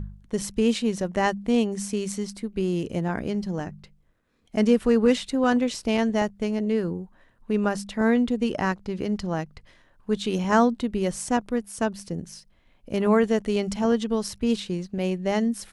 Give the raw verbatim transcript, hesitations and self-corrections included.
the species of that thing ceases to be in our intellect. And if we wish to understand that thing anew, we must turn to the active intellect, which he held to be a separate substance, in order that the intelligible species may thence